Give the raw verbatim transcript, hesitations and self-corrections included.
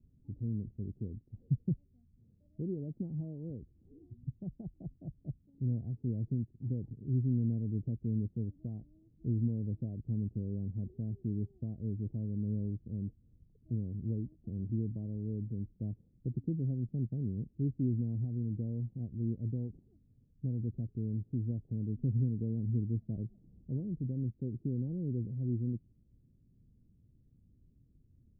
entertainment for the kids. Lydia, that's not how it works. You know, actually, I think that using the metal detector in this little spot is more of a sad commentary on how trashy this spot is with all the nails and, you know, weights and beer bottle lids and stuff. But the kids are having fun finding it. Lucy is now having a go at the adult metal detector, and she's left-handed, so we're going to go around here to this side. I wanted to demonstrate here, not only does it have these indic